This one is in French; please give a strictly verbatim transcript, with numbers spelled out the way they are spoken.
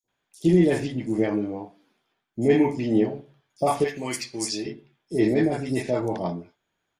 Quel est l'avis du Gouvernement ? Même opinion, parfaitement exposée, et même avis défavorable.